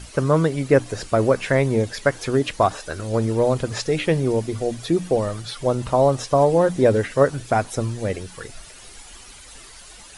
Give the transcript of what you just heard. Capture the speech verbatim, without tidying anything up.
The moment you get this, by what train you expect to reach Boston. When you roll into the station, you will behold two forms, one tall and stalwart, the other short and fatsome, waiting for you.